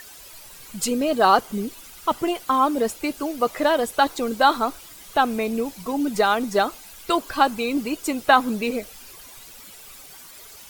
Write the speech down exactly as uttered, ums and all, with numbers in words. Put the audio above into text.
ਜਿਵੇਂ ਰਾਤ ਨੂੰ ਆਪਣੇ ਆਮ ਰਸਤੇ ਤੋਂ ਵੱਖਰਾ ਰਸਤਾ ਚੁਣਦਾ ਹਾਂ ਤਾਂ ਮੈਨੂੰ ਗੁੰਮ ਜਾਣ ਜਾਂ ਧੋਖਾ ਦੇਣ ਦੀ ਚਿੰਤਾ ਹੁੰਦੀ ਹੈ।